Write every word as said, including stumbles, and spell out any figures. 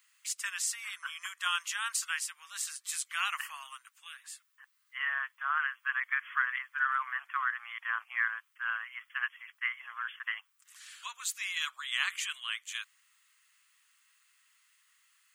East Tennessee, and you knew Don Johnson. I said, well, this has just got to fall into place. Yeah, Don has been a good friend. He's been a real mentor to me down here at uh, East Tennessee State University. What was the uh, reaction like, Jet?